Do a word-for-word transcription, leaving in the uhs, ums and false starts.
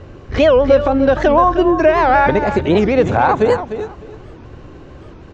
Gilde van de Golden Draak. Ben ik echt de enige die dit raar vindt?